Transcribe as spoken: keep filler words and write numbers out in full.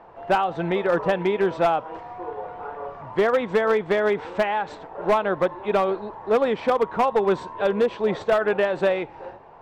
thousand meter or ten meters. Uh, very, very, very fast runner. But, you know, Lilia Shobakova was initially started as a